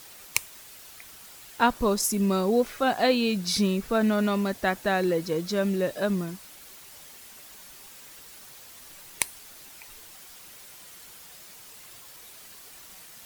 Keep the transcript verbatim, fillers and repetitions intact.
Apel si me wofe eye dzĩ ƒe nɔnɔmetata le dzedzem le eme.